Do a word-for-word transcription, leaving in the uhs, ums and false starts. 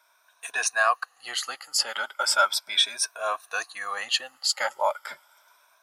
It is now usually considered a subspecies of the Eurasian skylark.